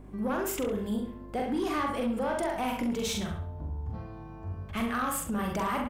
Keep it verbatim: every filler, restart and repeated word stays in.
once told me that we have inverter air conditioner and asked my dad